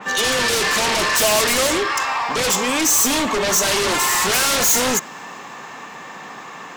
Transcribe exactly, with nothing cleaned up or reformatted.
In the Comatorium, dois mil e cinco vai sair o Francis